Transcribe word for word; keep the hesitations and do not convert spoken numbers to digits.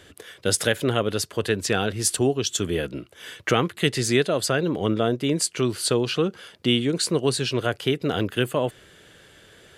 Das Treffen habe das Potenzial, historisch zu werden. Trump kritisierte auf seinem Online-Dienst Truth Social die jüngsten russischen Raketenangriffe auf